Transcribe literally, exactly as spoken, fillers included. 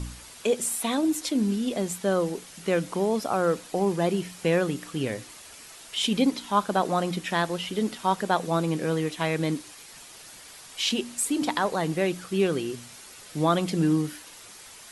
It sounds to me as though their goals are already fairly clear. She didn't talk about wanting to travel. She didn't talk about wanting an early retirement. She seemed to outline very clearly wanting to move